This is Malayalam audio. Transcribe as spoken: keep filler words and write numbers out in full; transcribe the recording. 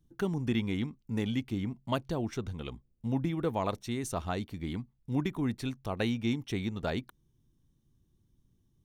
ഉണക്കമുന്തിരിങ്ങയും നെല്ലിക്കയും മറ്റൗഷധങ്ങളും മുടിയുടെ വളർച്ചയെ സഹായിക്കുകയും മുടികൊഴിച്ചിൽ തടയുകയും ചെയ്യുന്നതായി